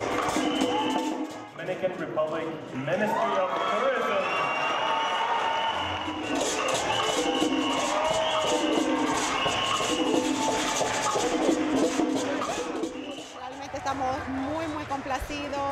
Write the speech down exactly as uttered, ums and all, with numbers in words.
Dominican Republic Ministry of Tourism. Realmente estamos muy, muy complacidos.